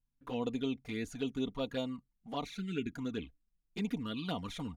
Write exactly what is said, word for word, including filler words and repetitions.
കോടതികൾ കേസുകൾ തീർപ്പാക്കാൻ വർഷങ്ങളെടുക്കുന്നതിൽ എനിക്ക് നല്ല അമർഷമുണ്ട്.